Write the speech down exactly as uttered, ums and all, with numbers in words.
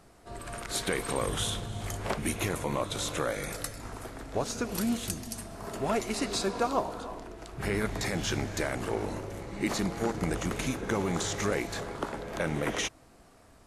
Stay close. Be careful not to stray. What's the reason? Why is it so dark? Pay attention, Dandel. It's important that you keep going straight and make sure